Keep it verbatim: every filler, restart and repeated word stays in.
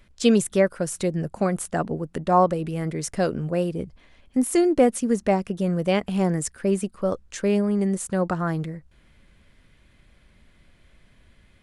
Jimmy Scarecrow stood in the corn stubble with the doll baby under his coat and waited, and soon Betsy was back again with Aunt Hannah's crazy quilt trailing in the snow behind her.